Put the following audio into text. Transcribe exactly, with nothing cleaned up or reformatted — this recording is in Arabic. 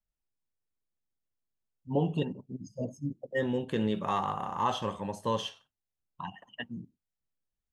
ممكن مش خمسين كمان، ممكن يبقى عشرة خمستاشر.